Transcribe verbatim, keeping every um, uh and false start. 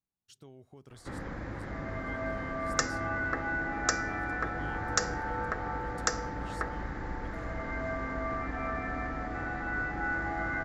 Что уход Ростислава